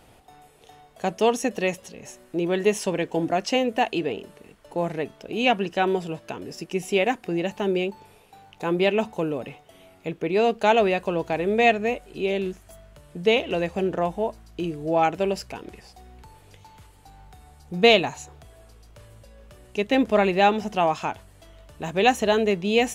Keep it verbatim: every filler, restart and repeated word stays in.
catorce, tres, tres. Nivel de sobrecompra ochenta y veinte. Correcto. Y aplicamos los cambios. Si quisieras, pudieras también cambiar los colores. El periodo K lo voy a colocar en verde y el D lo dejo en rojo y guardo los cambios. Velas. ¿Qué temporalidad vamos a trabajar? Las velas serán de diez